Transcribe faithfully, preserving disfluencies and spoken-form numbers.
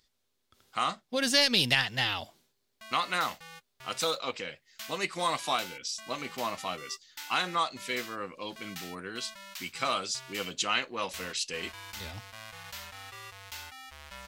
Huh? What does that mean, not now? Not now. I'll tell okay, let me quantify this. Let me quantify this. I am not in favor of open borders because we have a giant welfare state. Yeah.